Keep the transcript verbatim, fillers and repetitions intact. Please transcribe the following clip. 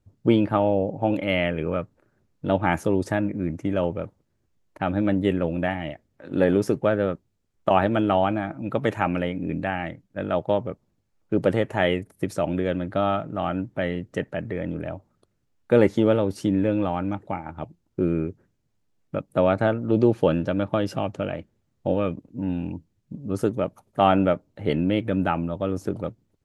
วิ่งเข้าห้องแอร์หรือแบบเราหาโซลูชันอื่นที่เราแบบทำให้มันเย็นลงได้อะเลยรู้สึกว่าจะแบบต่อให้มันร้อนอ่ะมันก็ไปทำอะไรอย่างอื่นได้แล้วเราก็แบบคือประเทศไทยสิบสองเดือนมันก็ร้อนไปเจ็ดแปดเดือนอยู่แล้วก็เลยคิดว่าเราชินเรื่องร้อนมากกว่าครับคือแบบแต่ว่าถ้าฤดูฝนจะไม่ค่อยชอบเท่าไหร่เพราะว่าอืมรู้สึกแบบตอนแบบเห็นเมฆดำๆเราก็รู้สึกแบบ